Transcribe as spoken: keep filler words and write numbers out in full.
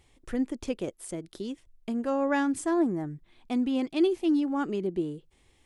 "Print the tickets," said Keith, "and go around selling them, and be in anything you want me to be."